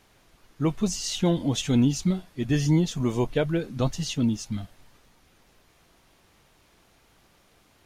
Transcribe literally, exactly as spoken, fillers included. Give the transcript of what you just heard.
L'opposition au sionisme est désignée sous le vocable d'antisionisme.